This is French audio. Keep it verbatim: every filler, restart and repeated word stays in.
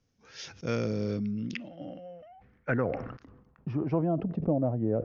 Hem, alors, je je reviens un tout petit peu en arrière.